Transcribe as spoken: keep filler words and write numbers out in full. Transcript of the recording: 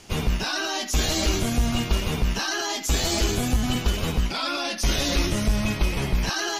I like